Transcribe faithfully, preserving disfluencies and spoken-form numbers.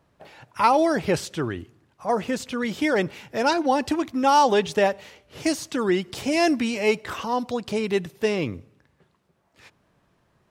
our history, our history here. And, and I want to acknowledge that history can be a complicated thing.